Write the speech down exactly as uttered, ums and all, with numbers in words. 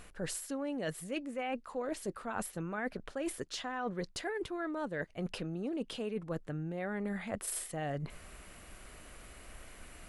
Pursuing a zigzag course across the marketplace, the child returned to her mother and communicated what the mariner had said.